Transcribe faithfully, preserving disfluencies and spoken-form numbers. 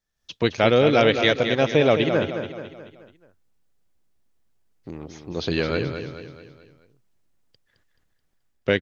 Pues claro, la vejiga también hace la orina. Mm, No sé yo, ¿eh? Pero